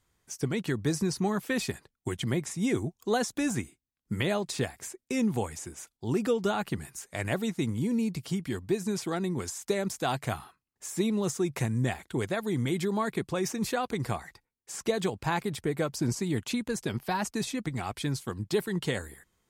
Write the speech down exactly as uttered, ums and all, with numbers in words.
It's to make your business more efficient, which makes you less busy. Mail checks, invoices, legal documents, and everything you need to keep your business running with Stamps dot com. Seamlessly connect with every major marketplace and shopping cart. Schedule package pickups and see your cheapest and fastest shipping options from different carriers.